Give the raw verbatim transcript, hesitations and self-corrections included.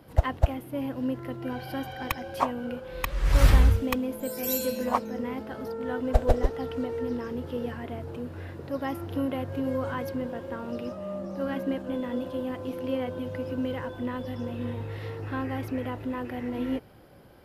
आप कैसे हैं? उम्मीद करती हूँ आप स्वस्थ और अच्छे होंगे। तो गाइस, मैंने इससे पहले जो ब्लॉग बनाया था उस ब्लॉग में बोला था कि मैं अपने नानी के यहाँ रहती हूँ। तो गाइस, क्यों रहती हूँ वो आज मैं बताऊँगी। तो गाइस, मैं अपने नानी के यहाँ इसलिए रहती हूँ क्योंकि मेरा अपना घर नहीं है। हाँ गाइस, मेरा अपना घर नहीं है।